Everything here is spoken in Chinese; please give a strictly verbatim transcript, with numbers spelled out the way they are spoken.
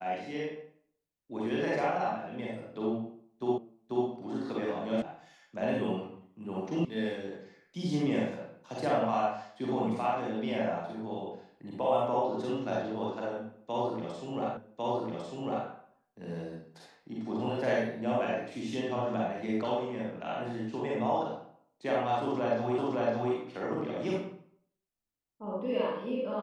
买一些，我觉得在加拿大买的面粉都都都不是特别好，你要买那种那种中呃低筋面粉，它这样的话，最后你发这个面啊，最后你包完包子蒸出来之后，它的包子比较松软，包子比较松软。呃，你普通的在你要买去西人超市买那些高筋面粉啊，那是做面包的，这样的话做出来它会做出来它会皮儿会比较硬。哦，对啊，因呃